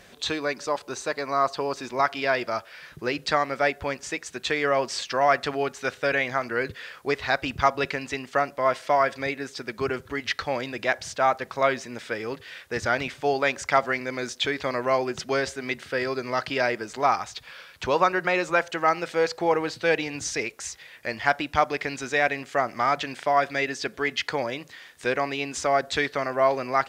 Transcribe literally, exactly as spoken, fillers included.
Two lengths off the second last horse is Lucky Ava. Lead time of eight point six. The two-year-olds stride towards the thirteen hundred with Happy Publicans in front by five metres to the good of Bridge Coin. The gaps start to close in the field. There's only four lengths covering them as Tooth on a Roll is worse than midfield and Lucky Ava's last. twelve hundred metres left to run. The first quarter was thirty and six, and Happy Publicans is out in front. Margin five metres to Bridge Coin. Third on the inside, Tooth on a Roll, and Lucky